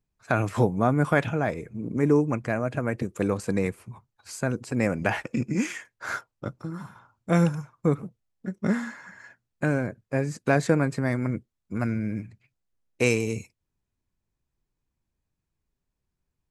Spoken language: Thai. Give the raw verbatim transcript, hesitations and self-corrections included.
สำหรับผมว่าไม่ค่อยเท่าไหร่ไม่รู้เหมือนกันว่าทำไมถึงเป็นลงเสน่ห์เสเสน่ห์มันได้เออเออแล้วแล้วช่วงนั้นใช่ไหมมันมันเอ